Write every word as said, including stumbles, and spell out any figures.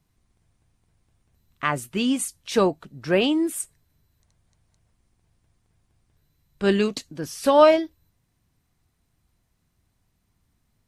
As these choke drains, pollute the soil,